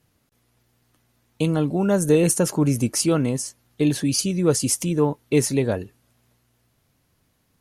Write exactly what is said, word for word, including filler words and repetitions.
En algunas de estas jurisdicciones, el suicidio asistido es legal.